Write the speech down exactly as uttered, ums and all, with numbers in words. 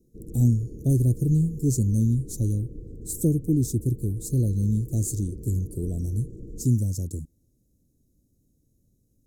आं बायग्राफोरनि गोजोननायनि सायाव स्ट'र पलिसिफोरखौ सोलायनायनि गाज्रि गोहोमखौ लानानै जिंगा जादों।